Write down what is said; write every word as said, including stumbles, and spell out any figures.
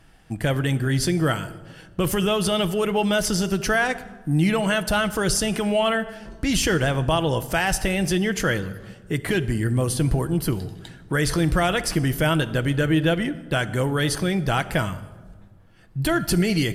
I'm covered in grease and grime. But for those unavoidable messes at the track, and you don't have time for a sink and water, be sure to have a bottle of Fast Hands in your trailer. It could be your most important tool. Race Clean products can be found at w w w dot go race clean dot com. Dirt to Media